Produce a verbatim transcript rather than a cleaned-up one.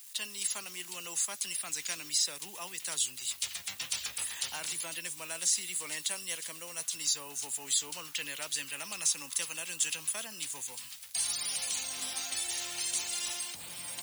Trany fanameloana ho faty ny fanjakana misy roa ao États-Unis. Ary rivandreny avy malala sy rivolaitrano niaraka aminao anatin'izao vaovao izao manotra ny araby izay milalama manasanao mitiavana ary njoatra amin'ny farany ny vaovao.